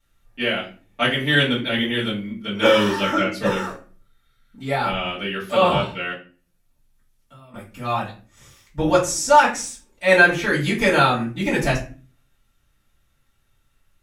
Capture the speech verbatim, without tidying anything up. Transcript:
Yeah, I can hear in the I can hear the the nose like that sort of. Yeah, uh, that you're filling oh. up there. Oh my god! But what sucks, and I'm sure you can um you can attest.